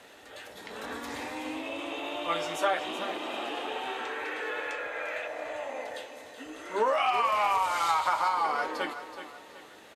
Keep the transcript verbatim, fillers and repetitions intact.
Oh, he's inside, he's inside. I took